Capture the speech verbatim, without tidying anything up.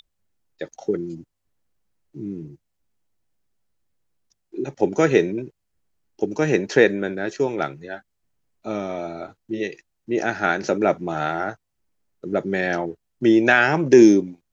จากคนอืมแล้วผมก็เห็นผมก็เห็นเทรนด์มันนะช่วงหลังเนี้ยเอ่อมีมีอาหารสำหรับหมาสำหรับแมวมีน้ำดื่ม